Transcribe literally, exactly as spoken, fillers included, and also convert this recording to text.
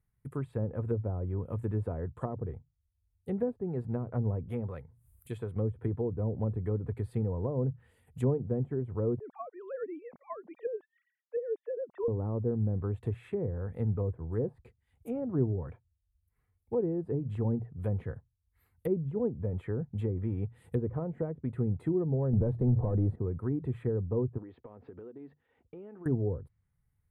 percent of the value of the desired property. Investing is not unlike gambling. Just as most people don't want to go to the casino alone, joint ventures rose in popularity in part because they are set up to allow their members to share in both risk and reward. What is a joint venture? A joint venture, J V, is a contract between two or more investing parties who agree to share both the responsibilities and rewards.